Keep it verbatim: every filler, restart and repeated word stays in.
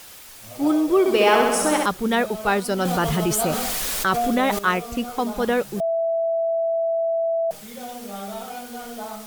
কোনবোৰ বেয়া উৎসই আপোনাৰ উপাৰ্জনত বাধা দিছে? আপোনাৰ আৰ্থিক সম্পদৰ